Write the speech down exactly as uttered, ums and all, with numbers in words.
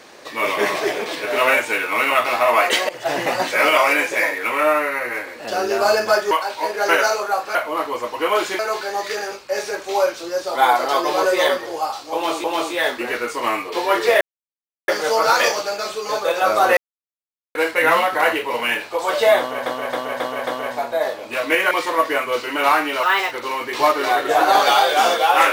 No, no, no, es que lo ven en serio, no me vengan a hacer la vaina. Ustedes lo ven en serio, no me... Charlie vale para ayudar, en realidad los raperos... Una cosa, ¿por qué no decir? Pero que no tienen ese esfuerzo y esa fuerza, Charlie vale lo empuja. Como siempre. Y que esté sonando. Como el Che. Sonando, que tengan su nombre. Estén pegados en la calle, por lo menos. Como siempre. Ya, mira cómo estoy rapeando, el primer año y la... que tú noventa y cuatro y la...